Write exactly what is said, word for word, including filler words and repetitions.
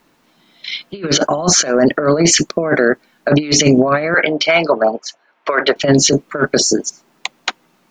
He was also an early supporter of using wire entanglements for defensive purposes.